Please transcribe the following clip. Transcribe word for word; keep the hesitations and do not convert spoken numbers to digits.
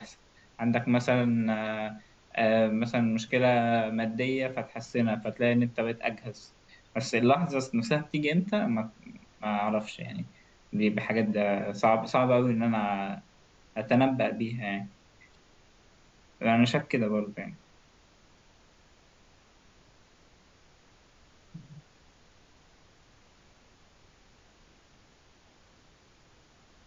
عندك مثلا آه، آه، مثلا مشكلة مادية فتحسنها، فتلاقي إن أنت بقيت أجهز. بس اللحظة نفسها بتيجي إمتى ما ما أعرفش يعني. دي بحاجات ده صعب صعب أوي إن أنا أتنبأ بيها يعني. أنا شايف كده برضه يعني.